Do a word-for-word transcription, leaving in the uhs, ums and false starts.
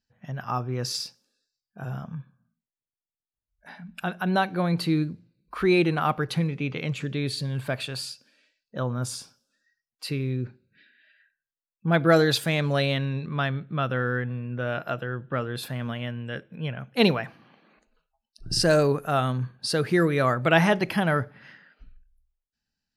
an obvious, um, I'm not going to create an opportunity to introduce an infectious illness to my brother's family and my mother and the other brother's family and the, you know, anyway. So, um, so here we are, but I had to kind of